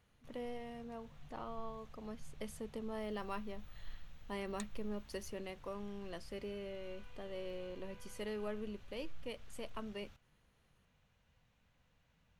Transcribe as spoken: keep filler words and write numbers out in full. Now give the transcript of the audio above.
Siempre me ha gustado como es ese tema de la magia. Además que me obsesioné con la serie esta de los hechiceros de Waverly Place, que se ambe